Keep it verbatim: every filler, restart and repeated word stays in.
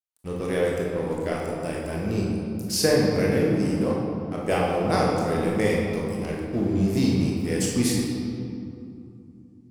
notoriamente provocata dai tannini. Sempre nel vino abbiamo un altro elemento in alcuni vini che è squisito,